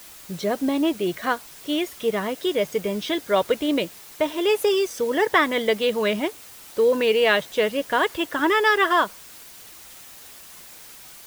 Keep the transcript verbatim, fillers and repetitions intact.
जब मैंने देखा कि इस किराए की रेजिडेंशियल प्रॉपर्टी में पहले से ही सोलर पैनल लगे हुए हैं, तो मेरे आश्चर्य का ठिकाना ना रहा।